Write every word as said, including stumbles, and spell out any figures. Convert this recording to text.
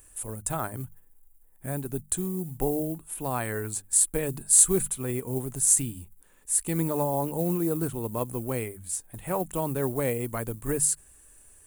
for a time, and the two bold flyers sped swiftly over the sea, skimming along only a little above the waves, and helped on their way by the brisk